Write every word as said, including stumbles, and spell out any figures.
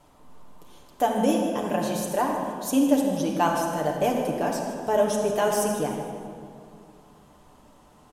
També enregistrà cintes musicals terapèutiques per a hospitals psiquiàtrics.